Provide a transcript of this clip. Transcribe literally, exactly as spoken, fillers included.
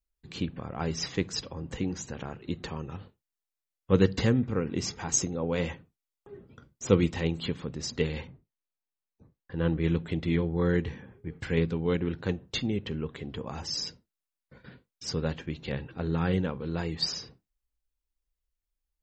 keep our eyes fixed on things that are eternal. For the temporal is passing away. So we thank you for this day. And then we look into your word. We pray the word will continue to look into us so that we can align our lives